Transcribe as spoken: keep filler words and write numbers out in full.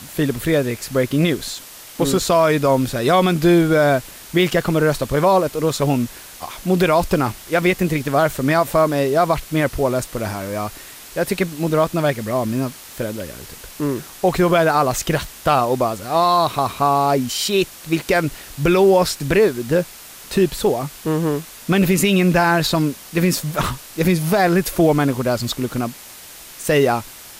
Filip och Fredriks Breaking News. Och mm. så sa ju de så här, ja men du, eh, vilka kommer att rösta på i valet? Och då sa hon, ja, Moderaterna. Jag vet inte riktigt varför, men jag, för mig, jag har varit mer påläst på det här. Och jag, jag tycker Moderaterna verkar bra, mina föräldrar gör det typ. Mm. Och då började alla skratta och bara så här, ah, haha, shit, vilken blåst brud. Typ så. Mm-hmm. Men det finns ingen där som, det finns, det finns väldigt få människor där som skulle kunna säga